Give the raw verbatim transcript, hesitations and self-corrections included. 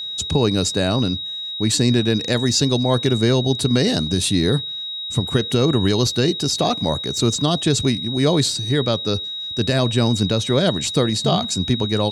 pulling us down, and we've seen it in every single market available to man this year, from crypto to real estate to stock market. So it's not just, we we always hear about the, the Dow Jones Industrial Average, thirty stocks, and people get all